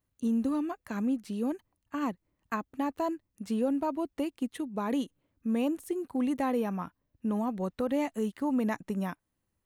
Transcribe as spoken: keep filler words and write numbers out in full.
ᱤᱧ ᱫᱚ ᱟᱢᱟᱜ ᱠᱟᱹᱢᱤ ᱡᱤᱭᱚᱱ ᱟᱨ ᱟᱹᱯᱱᱟᱹᱛᱟᱱ ᱡᱤᱭᱚᱱ ᱵᱟᱵᱚᱫᱛᱮ ᱠᱤᱪᱷᱩ ᱵᱟᱹᱲᱤᱡ ᱢᱮᱱᱥᱤᱧ ᱠᱩᱞᱤ ᱫᱟᱲᱮᱭᱟᱢᱟ ᱱᱚᱶᱟ ᱵᱚᱛᱚᱨ ᱨᱮᱭᱟᱜ ᱟᱹᱭᱠᱟᱹᱣ ᱢᱮᱱᱟᱜ ᱛᱤᱧᱟᱹ ᱾